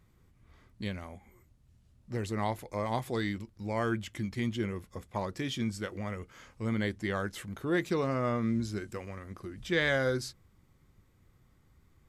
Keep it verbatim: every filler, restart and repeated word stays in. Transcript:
you know, there's an awful, an awfully large contingent of, of politicians that want to eliminate the arts from curriculums, that don't want to include jazz.